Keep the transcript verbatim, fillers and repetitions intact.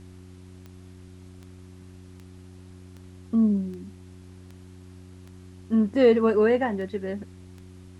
嗯嗯，对，我我也感觉这边。